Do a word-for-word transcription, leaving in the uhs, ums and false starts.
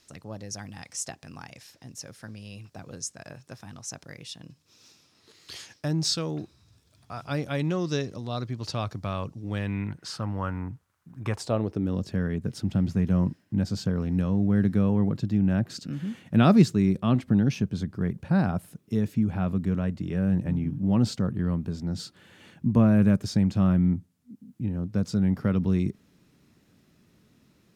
like, what is our next step in life? And so for me, that was the the final separation. And so I, I know that a lot of people talk about when someone gets done with the military that sometimes they don't necessarily know where to go or what to do next. Mm-hmm. And obviously, entrepreneurship is a great path if you have a good idea and, and you want to start your own business. But at the same time, you know, that's an incredibly